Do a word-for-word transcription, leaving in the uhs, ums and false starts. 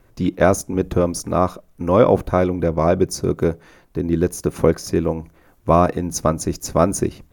die ersten Midterms nach Neuaufteilung der Wahlbezirke, denn die letzte Volkszählung war in zwanzig zwanzig.